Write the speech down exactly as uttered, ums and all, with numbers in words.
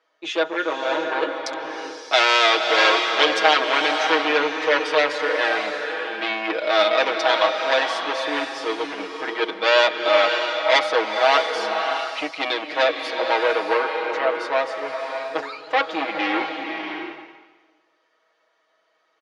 Shepard along with uh, the one-time winning trivia Travis Laster, and the uh, other time I placed this week, so looking pretty good at that. Uh, also not puking in cups on my way to work, Travis Laster. Fuck you, dude.